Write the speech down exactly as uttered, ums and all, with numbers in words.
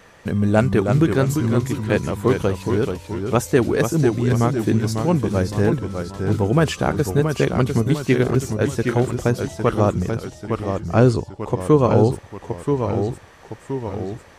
im Land der unbegrenzten Möglichkeiten erfolgreich wird, was der U S-Immobilienmarkt für Investoren bereithält und warum ein starkes Netzwerk manchmal wichtiger ist als der Kaufpreis pro Quadratmeter. Also, Kopfhörer auf, Kopfhörer auf, Kopfhörer auf.